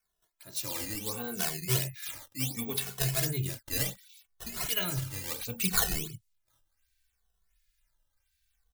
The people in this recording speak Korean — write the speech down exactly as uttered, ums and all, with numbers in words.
같이 얼리고 하는 날인데 요, 요거 잠깐 다른 얘기 할게요. 피카리라는 작품이 있어요. 피카리.